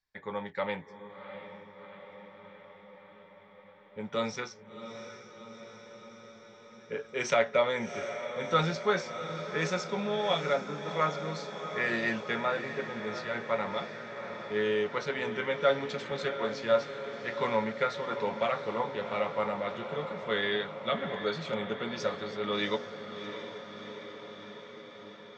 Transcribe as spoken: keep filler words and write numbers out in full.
económicamente. Entonces, e- exactamente. Entonces, pues, esa es como a grandes rasgos eh, el tema de la independencia de Panamá. Eh, pues evidentemente hay muchas consecuencias económicas, sobre todo para Colombia. Para Panamá yo creo que fue la mejor decisión independizarse, se lo digo